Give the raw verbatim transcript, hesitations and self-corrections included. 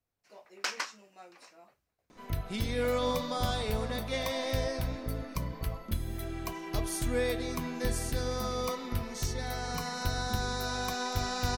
got the original motor. Here on my own again, up straight in the sunshine.